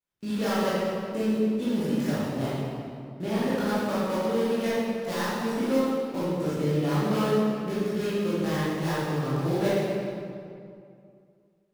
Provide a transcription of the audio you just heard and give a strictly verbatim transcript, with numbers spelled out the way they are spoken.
ഇയാളെ inevitable. Men har förmodligen därför uppfostrat barn, vilket man kan komma ihåg.